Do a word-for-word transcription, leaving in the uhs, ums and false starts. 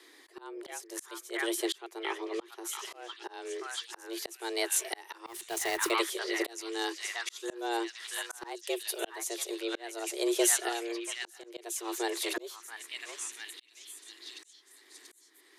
kam, dass du das richtig, den richtigen Schritt dann auch gemacht hast. Ähm, also nicht, dass man jetzt äh, erhofft, dass er jetzt wirklich wieder so eine schlimme Zeit gibt oder dass jetzt irgendwie wieder so was Ähnliches ähm, passieren wird. Das hoffen wir natürlich nicht.